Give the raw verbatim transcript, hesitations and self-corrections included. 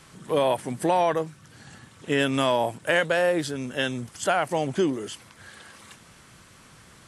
uh, from Florida in uh, airbags and, and styrofoam coolers.